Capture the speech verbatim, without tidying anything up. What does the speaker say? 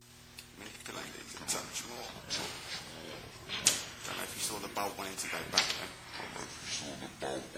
Manipulate it, the touch more. Don't know if you saw the bolt went into go back there.